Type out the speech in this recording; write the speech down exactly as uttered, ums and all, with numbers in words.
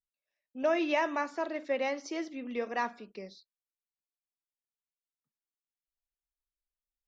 No hi ha massa referències bibliogràfiques.